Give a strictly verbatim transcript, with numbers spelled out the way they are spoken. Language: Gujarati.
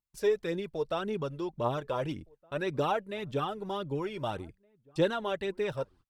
તેની પોતાની બંદૂક બહાર કાઢી અને ગાર્ડને જાંઘમાં ગોળી મારી, જેના માટે તે હ